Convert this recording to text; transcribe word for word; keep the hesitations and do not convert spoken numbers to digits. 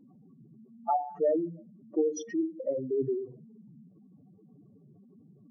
At twelve, go strip and do do.